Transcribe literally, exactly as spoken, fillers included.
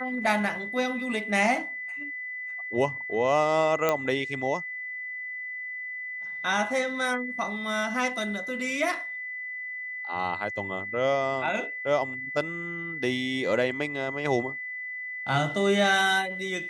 Đà Nẵng quê ông du lịch nè. Ủa, ủa rồi ông đi khi múa? À thêm à, khoảng à, hai tuần nữa tôi đi á. À hai tuần à. Rồi, Ừ. rồi ông tính đi ở đây mấy mấy hôm á? Ờ, tôi à, đi